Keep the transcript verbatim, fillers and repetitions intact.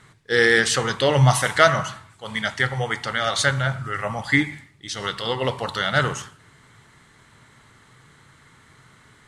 eh, sobre todo los más cercanos, con dinastías como Victoriano de la Serna, Luis Ramón Gil y sobre todo con los puertollaneros.